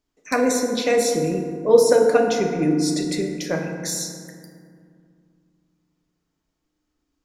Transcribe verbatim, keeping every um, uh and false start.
Alison Chesley also contributes to two tracks.